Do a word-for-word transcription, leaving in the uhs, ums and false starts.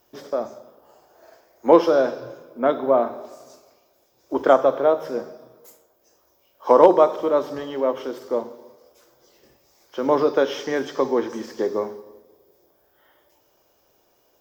Może nagła utrata pracy, choroba, która zmieniła wszystko, czy może też śmierć kogoś bliskiego.